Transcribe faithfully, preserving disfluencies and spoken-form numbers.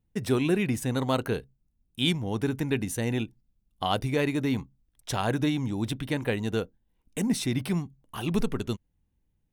Jewellery ഡിസൈനർമാർക്ക് ഈ മോതിരത്തിന്റെ ഡിസൈനിൽ ആധികാരികതയും ചാരുതയും യോജിപ്പിക്കാൻ കഴിഞ്ഞത് എന്നെ ശരിക്കും അത്ഭുതപ്പെടുത്തുന്നു.